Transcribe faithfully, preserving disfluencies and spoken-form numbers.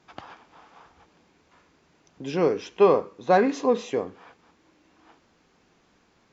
джой что зависло все